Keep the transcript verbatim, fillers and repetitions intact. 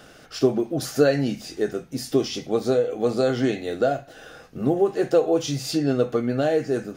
чтобы устранить этот источник возражения, да, ну вот это очень сильно напоминает этот